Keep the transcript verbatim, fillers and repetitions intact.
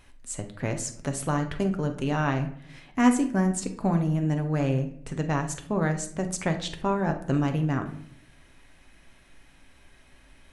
said Chris, with a sly twinkle of the eye, as he glanced at Corny and then away to the vast forest that stretched far up the mighty mountain.